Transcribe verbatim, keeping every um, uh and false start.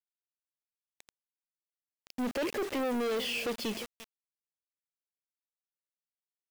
Не только ты умеешь шутить.